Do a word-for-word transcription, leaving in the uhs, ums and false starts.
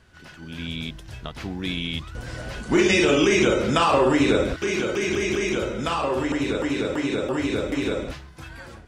To lead, not to read. We need a leader, not a reader. Leader, leader, leader, not a reader. Reader, reader, reader, reader.